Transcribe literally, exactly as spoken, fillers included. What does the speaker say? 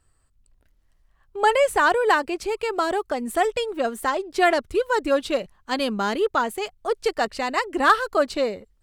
મને સારું લાગે છે કે મારો કન્સલ્ટિંગ વ્યવસાય ઝડપથી વધ્યો છે અને મારી પાસે ઉચ્ચ કક્ષાના ગ્રાહકો છે.